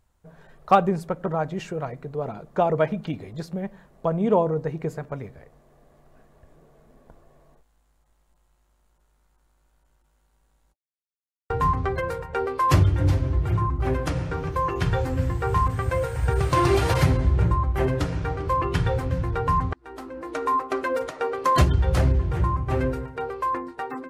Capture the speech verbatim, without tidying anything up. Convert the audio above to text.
खाद्य इंस्पेक्टर राजेश राय के द्वारा कार्रवाई की गई, जिसमें पनीर और दही के सैंपल लिए गए।